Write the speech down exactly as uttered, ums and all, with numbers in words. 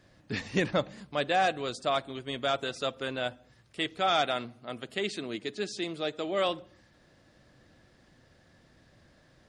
You know, my dad was talking with me about this up in uh, Cape Cod on, on vacation week. It just seems like the world